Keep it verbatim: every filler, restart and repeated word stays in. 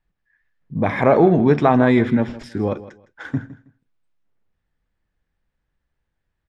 بحرقه وبيطلع ني في نفس الوقت.